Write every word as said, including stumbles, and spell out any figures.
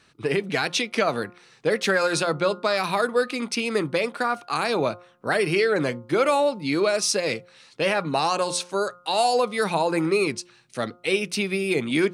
They've got you covered. Their trailers are built by a hardworking team in Bancroft, Iowa, right here in the good old U S A. They have models for all of your hauling needs, from A T V and U T V